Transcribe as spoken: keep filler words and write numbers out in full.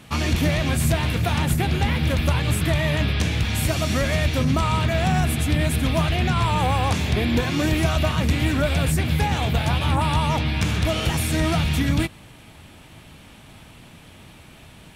Came with sacrifice to make the final stand. Celebrate the martyrs, cheers to one and all. In memory of our heroes who fell down the hall. The lesser of two